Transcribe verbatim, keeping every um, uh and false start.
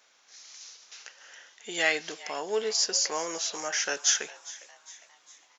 я иду по улице словно сумасшедший